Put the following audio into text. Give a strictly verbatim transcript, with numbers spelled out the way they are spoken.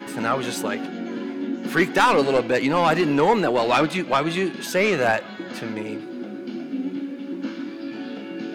And I was just like freaked out a little bit. You know, I didn't know him that well. Why would you, why would you say that to me?